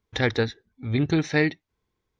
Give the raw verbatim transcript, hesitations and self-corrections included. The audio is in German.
teilt das Winkelfeld